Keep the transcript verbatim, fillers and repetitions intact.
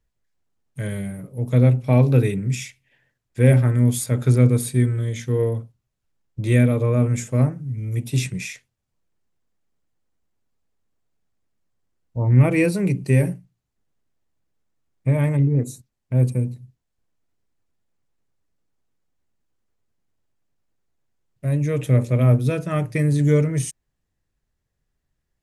Ee, o kadar pahalı da değilmiş. Ve hani o Sakız Adası'ymış, o diğer adalarmış falan müthişmiş. Onlar yazın gitti ya. He, aynen biliyorsun. Evet, evet. Bence o taraflar abi. Zaten Akdeniz'i görmüş.